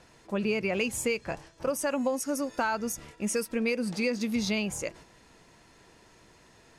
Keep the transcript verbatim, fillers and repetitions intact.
Collier e a Lei Seca trouxeram bons resultados em seus primeiros dias de vigência.